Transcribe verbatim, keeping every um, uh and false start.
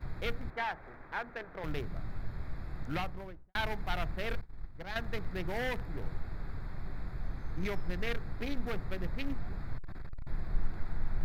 eficaces ante el problema, lo aprovecharon para hacer grandes negocios y obtener pingües beneficios.